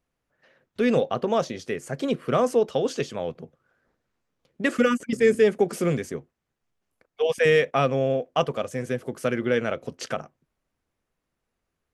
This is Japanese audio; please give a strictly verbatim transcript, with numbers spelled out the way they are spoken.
というのを後回しにして、先にフランスを倒してしまおうと。で、フランスに宣戦布告するんですよ。どうせ、あの、後から宣戦布告されるぐらいならこっちから。